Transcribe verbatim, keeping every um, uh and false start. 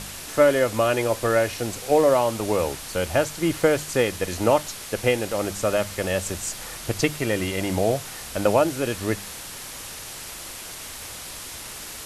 portfolio of mining operations all around the world. So it has to be first said that it's not dependent on its South African assets particularly anymore, and the ones that it re